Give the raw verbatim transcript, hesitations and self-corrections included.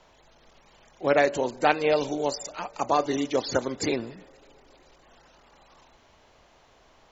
whether it was Daniel who was about the age of seventeen,